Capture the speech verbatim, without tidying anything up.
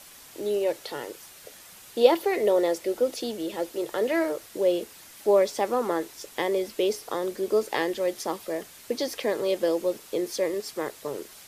New York Times. The effort known as Google T V has been underway for several months and is based on Google's Android software, which is currently available in certain smartphones.